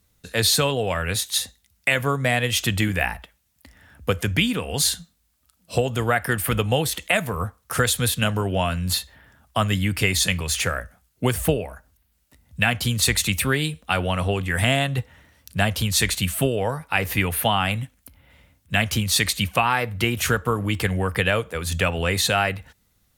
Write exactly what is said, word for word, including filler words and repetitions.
as solo artists ever managed to do that. But the Beatles hold the record for the most ever Christmas number ones on the U K singles chart, with four. nineteen sixty-three, I Want to Hold Your Hand. nineteen sixty-four, I Feel Fine. nineteen sixty-five, Day Tripper, We Can Work It Out. That was a double A side.